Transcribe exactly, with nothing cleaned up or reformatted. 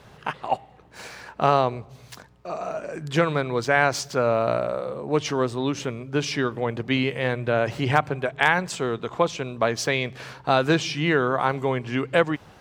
How? Um, uh, gentleman was asked, uh, what's your resolution this year going to be? And uh, he happened to answer the question by saying, uh, this year I'm going to do everything